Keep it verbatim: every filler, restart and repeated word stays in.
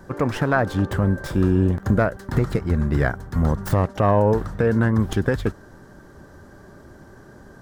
Trong sân là G twenty đã tới cái India một trò trâu tên năng chỉ tới